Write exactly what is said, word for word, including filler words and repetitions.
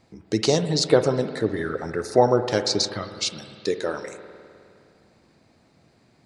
began his government career under former Texas Congressman Dick Armey.